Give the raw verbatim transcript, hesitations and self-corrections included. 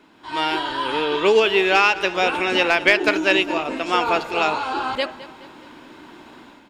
रोज़ रात वठण जे लाइ बहितर तरीक़ो आहे, तमामु फर्स्ट क्लास।